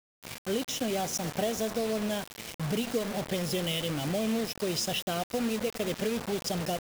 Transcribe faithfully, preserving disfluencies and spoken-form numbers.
Lično ja sam prezadovoljna brigom o penzionerima. Moj muž koji sa štapom ide, kad je prvi put sam ga